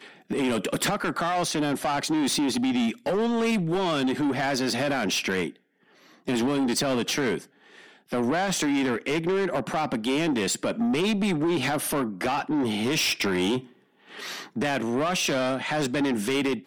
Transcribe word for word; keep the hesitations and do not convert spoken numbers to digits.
You know, Tucker Carlson on Fox News seems to be the only one who has his head on straight and is willing to tell the truth. The rest are either ignorant or propagandists, but maybe we have forgotten history that Russia has been invaded